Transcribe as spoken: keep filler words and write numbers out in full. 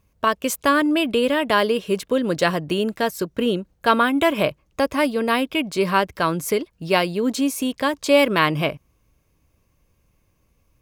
पाकिस्तान में डेरा डाले हिजबुल मुजाहिद्दीन का सुप्रीम कमांडर है तथा यूनाइटेड जिहाद काउंसिल या यू जी सी का चेयरमैन है।